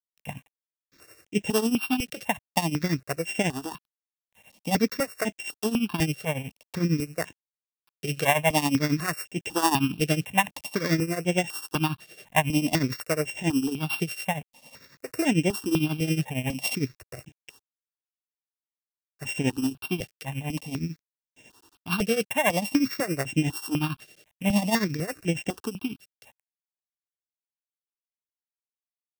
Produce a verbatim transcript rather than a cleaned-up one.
Italienska kappan väntade själva. De hade träffats en gång förut på middag. Vi gav varandra en hastig kram i de knappt förundrade resterna av min älskares hemliga fiskar och klämdes ner i en hög kyrkbänk. Jag såg mig tvekande omkring. Jag hade hört talas om söndagsmässorna, men jag hade aldrig upplevt att gå dit.